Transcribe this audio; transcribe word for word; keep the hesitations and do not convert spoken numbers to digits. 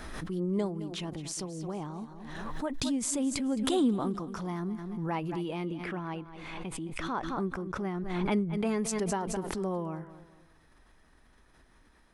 We know each other so well. What do you say to a game, Uncle Clem? Raggedy Andy cried as he caught Uncle Clem and danced about the floor.